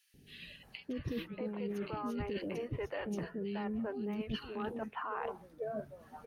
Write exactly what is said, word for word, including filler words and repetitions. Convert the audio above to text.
It is well-known incident that the name was applied.